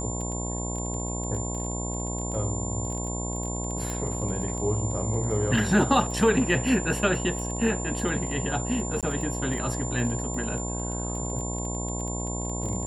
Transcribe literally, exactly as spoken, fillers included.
ähm, von elektronischen Tampons habe ich auch. Oh, Entschuldige, das habe ich jetzt. Entschuldige, ja, das habe ich jetzt völlig ausgeblendet, tut mir leid.